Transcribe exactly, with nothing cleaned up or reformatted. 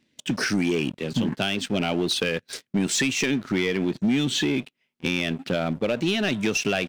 to create. And sometimes when I was a musician, creating with music, and uh, but at the end, I just like